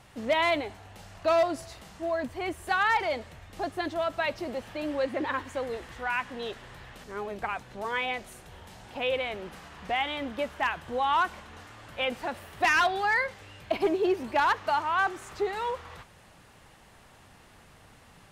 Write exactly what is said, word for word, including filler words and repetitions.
then goes towards his side and puts Central up by two. This thing was an absolute track meet. Now we've got Bryant, Caden Bennons gets that block into Fowler, and he's got the Hobbs too.